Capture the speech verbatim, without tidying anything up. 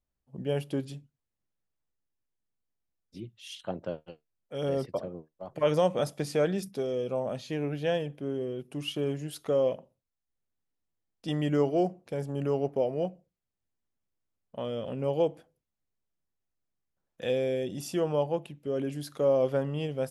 Ou bien je te dis. Dis, je serais Euh, intéressé de par, savoir. par exemple, un spécialiste, euh, genre un chirurgien, il peut toucher jusqu'à dix mille euros, quinze mille euros par mois en, en Europe. Et ici au Maroc, il peut aller jusqu'à vingt mille,